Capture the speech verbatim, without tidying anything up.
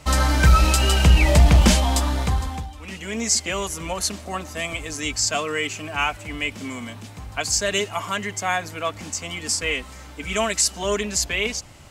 When you're doing these skills, the most important thing is the acceleration after you make the movement. I've said it a hundred times, but I'll continue to say it. If you don't explode into space,